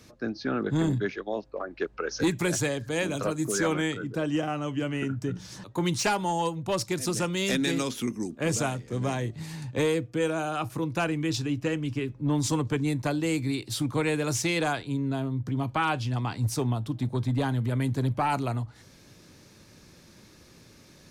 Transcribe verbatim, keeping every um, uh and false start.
attenzione perché mm. mi piace molto anche il presepe. Il presepe, eh, la tradizione presepe. italiana ovviamente. Cominciamo un po' scherzosamente. È nel nostro gruppo. Esatto, dai, vai. Eh, per affrontare invece dei temi che non sono per niente allegri. Sul Corriere della Sera in, in prima pagina, ma insomma tutti i quotidiani ovviamente ne parlano.